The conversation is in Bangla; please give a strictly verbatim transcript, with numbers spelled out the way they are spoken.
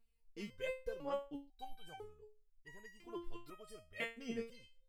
এই ব্যাগটার মান অত্যন্ত জঘন্য। এখানে কি কোনো ভদ্রগোছের ব্যাগ নেই নাকি?